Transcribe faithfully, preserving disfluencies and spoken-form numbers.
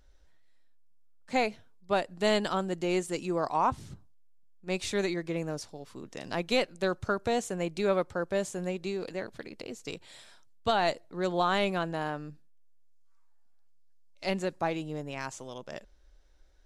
Okay, but then on the days that you are off, make sure that you're getting those whole foods in. I get their purpose, and they do have a purpose, and they do, they're pretty tasty. But relying on them ends up biting you in the ass a little bit.